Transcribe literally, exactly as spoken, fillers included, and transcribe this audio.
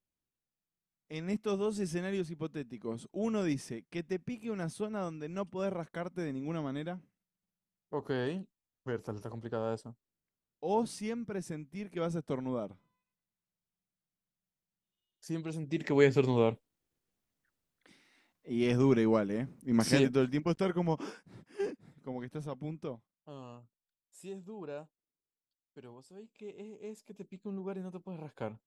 En estos dos escenarios hipotéticos, uno dice que te pique una zona donde no podés rascarte de ninguna manera, Ok. Berta, está complicada esa. o siempre sentir que vas a estornudar. Siempre sentir que voy a estornudar. Y es dura igual, ¿eh? Imagínate Sí. todo el tiempo estar como, como que estás a punto. Ah, sí es dura, pero vos sabéis que es, es que te pica un lugar y no te puedes rascar.